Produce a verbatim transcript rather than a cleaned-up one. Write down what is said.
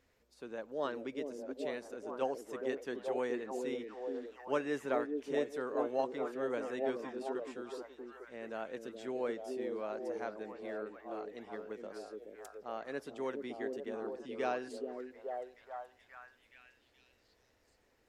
so that, one, we get a chance as adults to get to enjoy it and see what it is that our kids are, are walking through as they go through the scriptures, and uh, it's a joy to uh, to have them here uh, in here with us, uh, and it's a joy to be here together with you guys.